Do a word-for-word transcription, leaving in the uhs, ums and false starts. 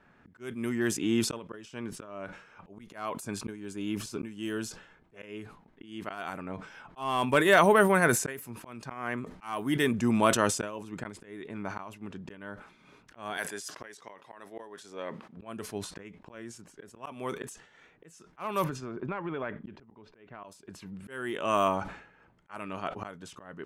good New Year's Eve celebration. It's uh, a week out since New Year's Eve, so New Year's Day, Eve, I, I don't know. Um, but yeah, I hope everyone had a safe and fun time. Uh, we didn't do much ourselves. We kind of stayed in the house. We went to dinner uh, at this place called Carnivore, which is a wonderful steak place. It's it's a lot more. It's it's I don't know if it's a, it's not really like your typical steakhouse. It's very uh I don't know how how to describe it.